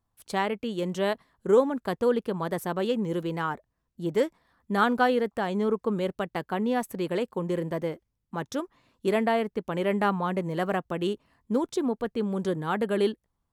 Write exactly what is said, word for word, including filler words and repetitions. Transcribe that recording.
charity என்ற Roman கத்தோலிக்க மத சபையை நிறுவினார், இது நான்காயிரத்து ஐநூறுக்கும் மேற்பட்ட கன்னியாஸ்திரிகளைக் கொண்டிருந்தது மற்றும் இரண்டாயிரத்து பன்னிரெண்டாம் ஆண்டு நிலவரப்படி நூற்றி முப்பத்தி மூன்று நாடுகளில்